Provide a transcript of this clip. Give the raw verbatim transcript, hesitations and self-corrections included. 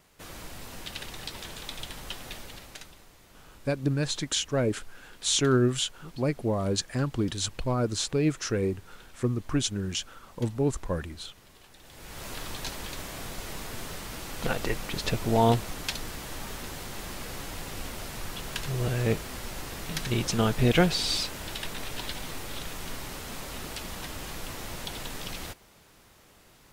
That domestic strife serves likewise amply to supply the slave trade from the prisoners of both parties. I did, just took long. Although it needs an I P address.